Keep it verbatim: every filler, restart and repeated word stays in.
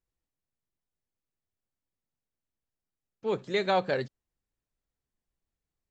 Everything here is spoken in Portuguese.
Pô, que legal, cara.